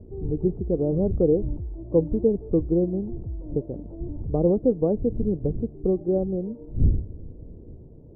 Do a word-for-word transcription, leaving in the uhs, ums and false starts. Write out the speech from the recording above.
নির্দেশিকা ব্যবহার করে কম্পিউটার প্রোগ্রামিং শেখেন। বারো বছর বয়সে তিনি বেসিক প্রোগ্রামিং